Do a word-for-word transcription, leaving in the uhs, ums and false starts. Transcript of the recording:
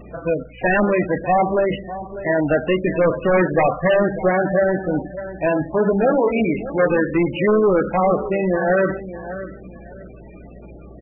the families accomplished, and that they could tell stories about parents, grandparents, and, and for the Middle East, whether it be Jew or Palestinian or Arab,